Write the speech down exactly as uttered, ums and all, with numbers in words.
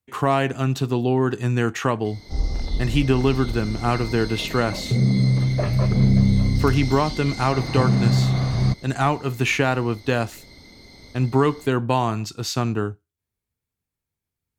cried unto the Lord in their trouble, and he delivered them out of their distress. For he brought them out of darkness, and out of the shadow of death, and broke their bonds asunder.